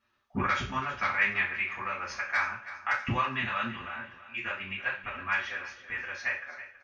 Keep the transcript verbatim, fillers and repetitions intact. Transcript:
Correspon a terreny agrícola de secà, actualment abandonat i delimitat per marges de pedra seca.